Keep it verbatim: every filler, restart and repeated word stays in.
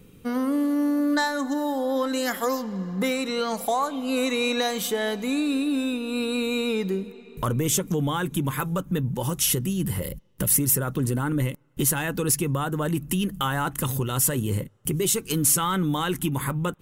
إنه لحب الخير लशदीद, और बेशक वो माल की मोहब्बत में बहुत शदीद है। तफसीर सिरातुल जिनान में है। इस आयत और इसके बाद वाली तीन आयत का खुलासा यह है कि बेशक इंसान माल की मोहब्बत